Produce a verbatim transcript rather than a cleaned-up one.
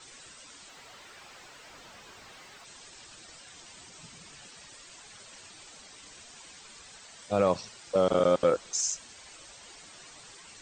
Alors, euh,